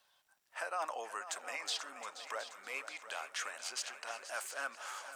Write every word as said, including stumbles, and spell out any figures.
Head on over to mainstream with brett maybe dot transistor dot f m